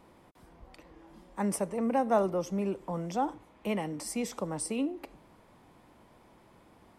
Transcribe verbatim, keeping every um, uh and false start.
En setembre del dos mil onze eren sis coma cinc.